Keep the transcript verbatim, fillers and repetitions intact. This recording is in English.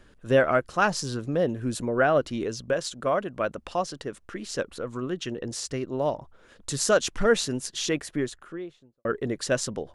There are classes of men whose morality is best guarded by the positive precepts of religion and state law. To such persons, Shakespeare's creations are inaccessible.